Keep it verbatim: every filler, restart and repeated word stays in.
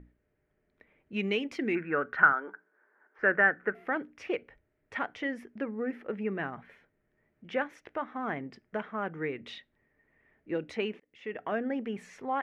You need to move your tongue so that the front tip touches the roof of your mouth, just behind the hard ridge. Your teeth should only be slightly